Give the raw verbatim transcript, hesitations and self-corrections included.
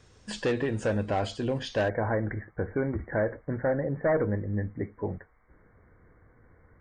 Dies stellte in seiner Darstellung stärker Heinrichs Persönlichkeit und seine Entscheidungen in den Blickpunkt.